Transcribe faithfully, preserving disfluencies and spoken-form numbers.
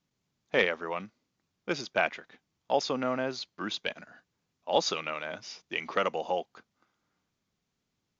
Hey everyone, this is Patrick, also known as Bruce Banner, also known as the Incredible Hulk.